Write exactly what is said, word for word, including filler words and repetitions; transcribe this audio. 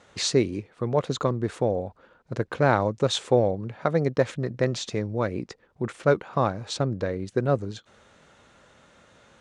We see, from what has gone before, that a cloud thus formed, having a definite density and weight, would float higher some days than others.